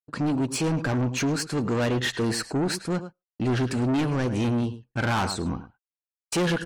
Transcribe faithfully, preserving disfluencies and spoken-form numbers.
книгу тем, кому чувство говорит, что искусство лежит вне владений разума. Те же,